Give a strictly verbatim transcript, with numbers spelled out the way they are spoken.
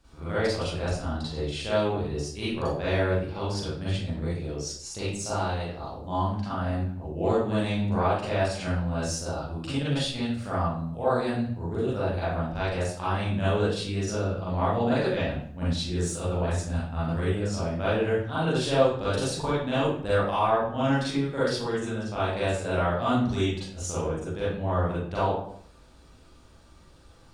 A very special guest on today's show is April Baer, the host of Michigan Radio's Stateside, a longtime award-winning broadcast journalist uh, who came to Michigan from Oregon. We're really glad to have her on the podcast. I know that she is a, a Marvel mega fan when she is otherwise not on the radio, so I invited her onto the show. But just a quick note, there are one or two curse words in this podcast that are unbleeped, so it's a bit more of an adult